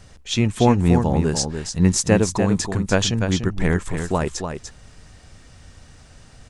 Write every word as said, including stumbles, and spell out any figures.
She informed me of all this, and instead of going to confession, we prepared for flight.